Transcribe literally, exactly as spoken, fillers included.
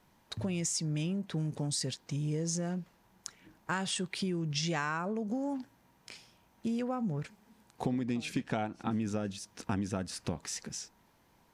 Conhecimento, um com certeza. Acho que o diálogo e o amor. Como identificar amizades, amizades tóxicas?